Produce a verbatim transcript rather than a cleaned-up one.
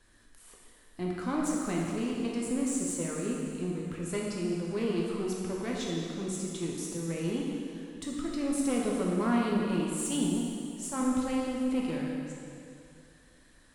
And consequently, it is necessary, in representing the wave whose progression constitutes the ray, to put instead of a line A C some plane figures.